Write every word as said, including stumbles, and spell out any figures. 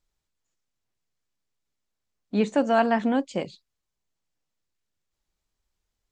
¿Y esto todas las noches?